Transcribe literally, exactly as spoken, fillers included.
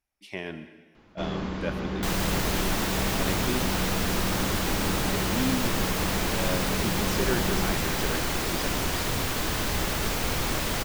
can um, definitely include we uh, to consider designers that are